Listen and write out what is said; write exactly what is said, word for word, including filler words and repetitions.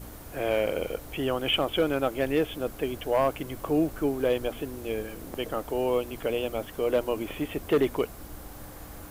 Euh, puis on est chanceux, on a un organisme sur notre territoire qui nous couvre, couvre la M R C de Bécancour, Nicolet, Yamaska, la Mauricie, c'est Télécoute.